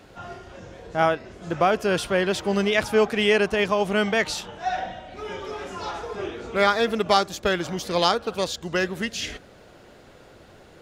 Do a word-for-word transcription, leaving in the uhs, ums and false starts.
Ja, de buitenspelers konden niet echt veel creëren tegenover hun backs. Nou ja, een van de buitenspelers moest er al uit, dat was Gubegovic.